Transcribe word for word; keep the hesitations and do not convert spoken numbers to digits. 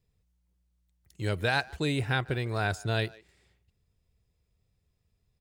You have that plea happening last night.